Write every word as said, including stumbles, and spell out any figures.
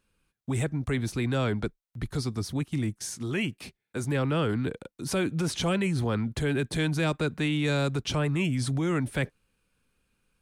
we hadn't previously known, but because of this WikiLeaks leak is now known. So this Chinese one, turn, it turns out that the uh, the Chinese were in fact